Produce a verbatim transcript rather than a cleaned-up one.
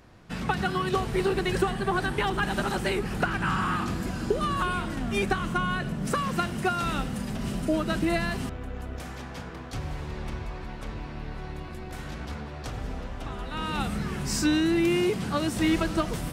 反将龙一落，逼出一个零出来，这边好像秒杀掉对方的 C， 打打！哇，一打三，杀三个！我的天！打了十一二十一分钟。